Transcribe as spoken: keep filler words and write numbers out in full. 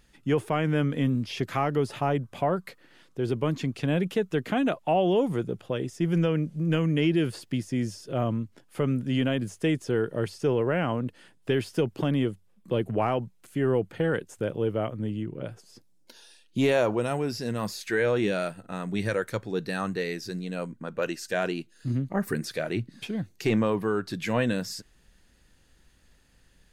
You'll find them in Chicago's Hyde Park. There's a bunch in Connecticut. They're kind of all over the place, even though no native species um, from the United States are, are still around. There's still plenty of like wild feral parrots that live out in the U S. Yeah, when I was in Australia, um, we had our couple of down days, and, you know, my buddy Scotty, mm-hmm. our friend Scotty, sure. came over to join us.